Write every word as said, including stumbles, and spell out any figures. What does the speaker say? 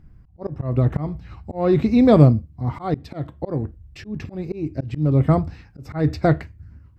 autoprow dot com, or you can email them uh, high tech auto two twenty-eight at gmail dot com. That's high tech